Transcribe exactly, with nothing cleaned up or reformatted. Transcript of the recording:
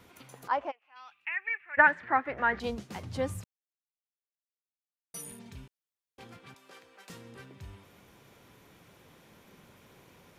I can tell every product's profit margin at just